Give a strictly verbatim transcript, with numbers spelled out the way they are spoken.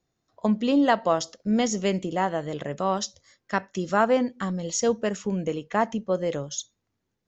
Omplint la post més ventilada del rebost, captivaven amb el seu perfum delicat i poderós.